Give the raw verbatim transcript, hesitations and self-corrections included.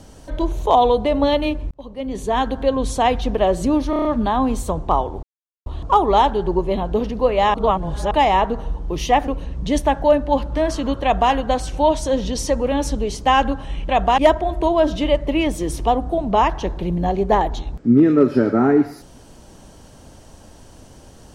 Follow the Money, organizado pelo site Brasil Jornal em São Paulo. Ao lado do governador de Goiás, Arnaldo Caiado, o chefe destacou a importância do trabalho das forças de segurança do Estado e apontou as diretrizes para o combate à criminalidade. Minas Gerais